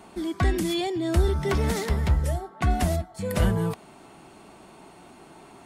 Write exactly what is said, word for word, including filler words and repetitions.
தந்து என்ன ஊருக்கு